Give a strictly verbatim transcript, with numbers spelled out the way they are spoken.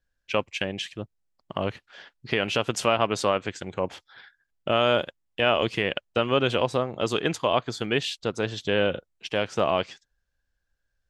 Job-Change. Arc. Okay, und Staffel zwei habe ich so halbwegs im Kopf. Äh, ja, okay. Dann würde ich auch sagen, also Intro-Arc ist für mich tatsächlich der stärkste Arc.